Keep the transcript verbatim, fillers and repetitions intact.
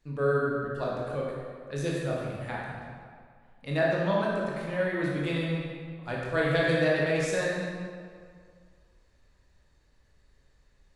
"Bird," replied the cook, as if nothing had happened. "And at the moment that the canary was beginning, 'I pray heaven that it may send